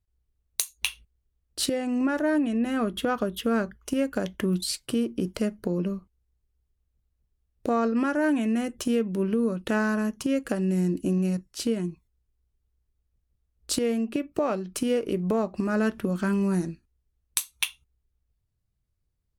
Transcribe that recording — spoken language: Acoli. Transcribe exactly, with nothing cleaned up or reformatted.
Ceng ma rangine ocwak ocwak tye ka tuc ki i te polo. Pol ma rangine tye bulu otara tye ka nen i nget ceng. Ceng ki pol tye i bok ma latuk angwen.